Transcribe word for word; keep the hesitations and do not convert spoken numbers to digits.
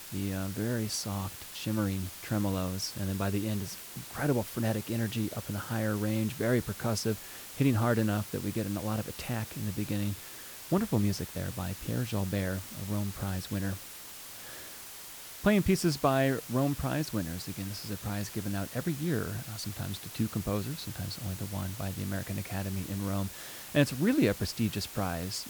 the uh, very soft, shimmering tremolos, and then by the end is incredible frenetic energy up in the higher range, very percussive, hitting hard enough that we get a lot of attack in the beginning. Wonderful music there by Pierre Jalbert, a Rome Prize winner. Playing pieces by Rome Prize winners. Again, this is a prize given out every year, uh, sometimes to two composers, sometimes only to one, by the American Academy in Rome. And it's really a prestigious prize.